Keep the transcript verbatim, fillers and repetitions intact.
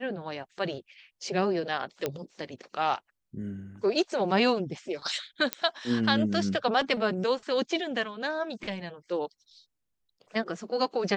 るのはやっぱり違うよなって思ったりとか、うん、こういつも迷うんですよ。半年とか待てばどうせ落ちるんだろうなみたいなのと、なんかそこがこう若